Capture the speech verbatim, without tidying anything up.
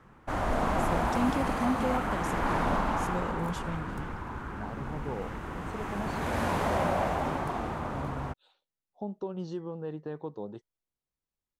そう研究と関係あったりするからすごい面白いんだよね。なるほど。それ楽しいな。本当に自分のやりたいことをでき